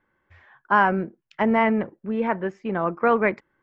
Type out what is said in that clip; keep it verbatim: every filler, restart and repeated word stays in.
Um, and then we had this, you know, a grill great